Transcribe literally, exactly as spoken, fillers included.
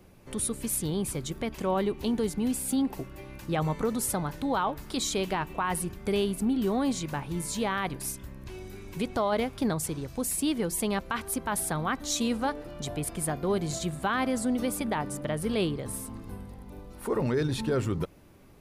autossuficiência de petróleo em dois mil e cinco e a uma produção atual que chega a quase três milhões de barris diários. Vitória que não seria possível sem a participação ativa de pesquisadores de várias universidades brasileiras. Foram eles que ajudaram